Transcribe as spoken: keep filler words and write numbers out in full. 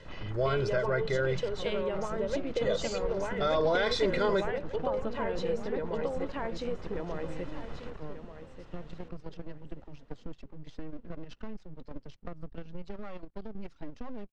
one, is that right, Gary? Uh, well, Action Comic... mieszkańców, bo tam też bardzo prężnie działają, podobnie w Hańczowie.